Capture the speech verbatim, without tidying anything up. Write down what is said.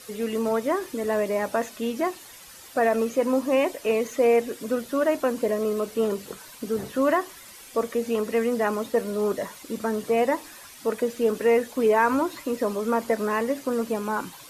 Yuli Moya, de la vereda Pasquilla. Para mí ser mujer es ser dulzura y pantera al mismo tiempo. Dulzura porque siempre brindamos ternura y pantera porque siempre cuidamos y somos maternales con lo que amamos.